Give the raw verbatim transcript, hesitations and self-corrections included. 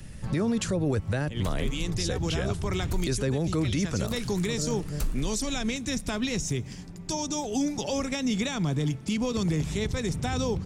The only trouble with that mine, said Jeff, is they won't go deep enough. El Congreso no solamente establece todo un organigrama delictivo donde el jefe de Estado